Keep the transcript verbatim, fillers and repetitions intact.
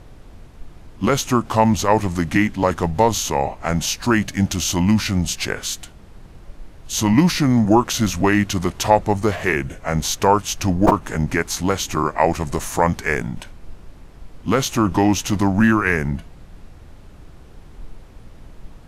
Lester comes out of the gate like a buzzsaw and straight into Solution's chest. Solution works his way to the top of the head and starts to work and gets Lester out of the front end. Lester goes to the rear end,